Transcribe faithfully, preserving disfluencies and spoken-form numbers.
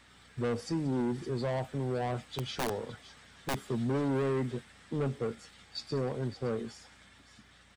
The seaweed is often washed ashore, with the blue-rayed limpet still in place.